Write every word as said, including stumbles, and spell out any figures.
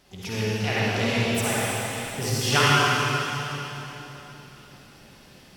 You drink every day, it's like this giant